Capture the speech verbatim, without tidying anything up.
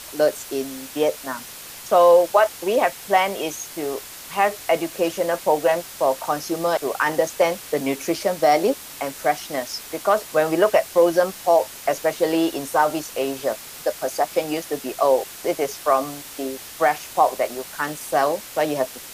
outlets in Vietnam. So what we have planned is to have educational programs for consumers to understand the nutrition value and freshness. Because when we look at frozen pork, especially in Southeast Asia, the perception used to be, oh, this is from the fresh pork that you can't sell, so you have to